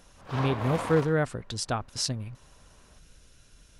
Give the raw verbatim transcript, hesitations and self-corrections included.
He made no further effort to stop the singing.